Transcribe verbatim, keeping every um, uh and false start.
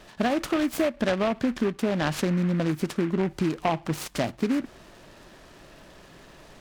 Rajčković se prvo priključuje našoj minimalističkoj grupi Opus četiri,